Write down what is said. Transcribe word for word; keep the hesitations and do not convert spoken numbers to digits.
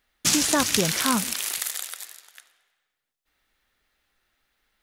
T 点 com